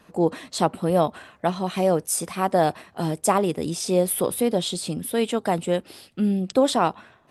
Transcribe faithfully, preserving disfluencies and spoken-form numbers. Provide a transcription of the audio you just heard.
顾小朋友，然后还有其他的呃家里的一些琐碎的事情，所以就感觉嗯多少